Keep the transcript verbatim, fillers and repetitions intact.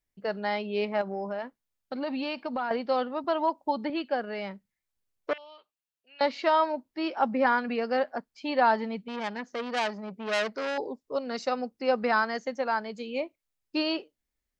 करना है, ये है वो है, मतलब ये एक बाहरी तौर पे, पर वो खुद ही कर रहे हैं। तो नशा मुक्ति अभियान भी, अगर अच्छी राजनीति है ना, सही राजनीति है, तो उसको नशा मुक्ति अभियान ऐसे चलाने चाहिए कि